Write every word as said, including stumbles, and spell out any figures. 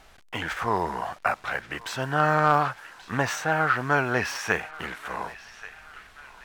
Il faut, après bip sonore, message me laisser, il faut.